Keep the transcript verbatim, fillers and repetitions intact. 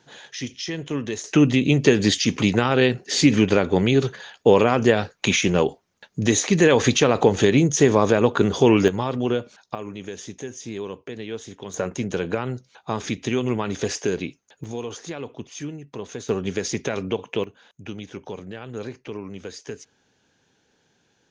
și Centrul de Studii Interdisciplinare Silviu Dragomir, Oradea, Chișinău. Deschiderea oficială a conferinței va avea loc în holul de marmură al Universității Europene Iosif Constantin Drăgan, anfitrionul manifestării. Vor rosti alocuțiuni profesor universitar doctor Dumitru Cornean, rectorul Universității